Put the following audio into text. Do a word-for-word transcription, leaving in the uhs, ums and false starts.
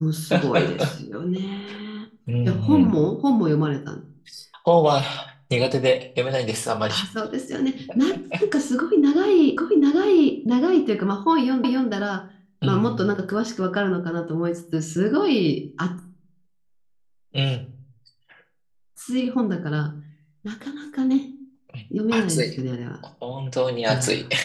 もうすごいですよね。うんえ、本うん。も、本も読まれたの？本は苦手で読めないんです、あんまり。あ、そうですよね。な、なんかすごい長い、すごい長い、長いというか、まあ、本読んで読んだら、まあ、もっとうん。なんか詳しくわかるのかなと思いつつ、すごいうん。熱い本だから、なかなかね、読めないで熱い。すよね、あれは。本当にいや熱い。